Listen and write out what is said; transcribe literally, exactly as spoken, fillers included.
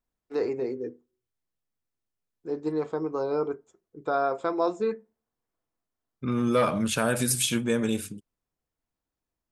ده ايه ده ايه ده ده الدنيا فاهم اتغيرت، انت فاهم قصدي؟ لا مش عارف يوسف شريف بيعمل ايه في